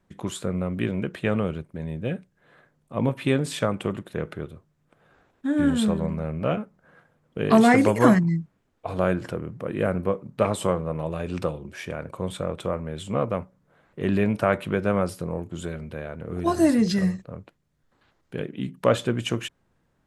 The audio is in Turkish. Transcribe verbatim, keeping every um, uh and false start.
kurslarından birinde piyano öğretmeniydi. Ama piyanist şantörlük de yapıyordu düğün Ha, salonlarında. Ve işte alaylı baba yani. alaylı tabii. Ba- Yani ba- daha sonradan alaylı da olmuş yani. Konservatuvar mezunu adam. Ellerini takip edemezdin org üzerinde yani. Öyle O hızlı derece. çalardı. Ya İlk başta birçok şey